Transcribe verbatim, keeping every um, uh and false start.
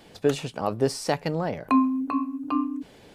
position of this second layer.